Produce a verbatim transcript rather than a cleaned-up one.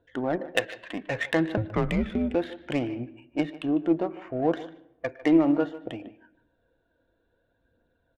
to add F three. Extension produced in the spring is due to the force acting on the spring.